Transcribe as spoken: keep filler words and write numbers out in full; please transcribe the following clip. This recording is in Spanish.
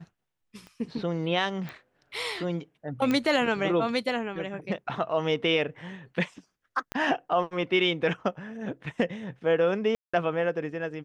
Sun Niang, Sun... En fin, Omite los nombres, Brook. omite los nombres, ok. Omitir. Omitir intro. Pero un día la familia lo autorizó así.